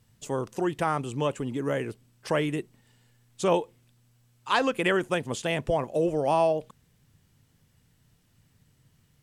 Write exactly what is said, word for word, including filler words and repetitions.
for three times as much when you get ready to trade it. So I look at everything from a standpoint of overall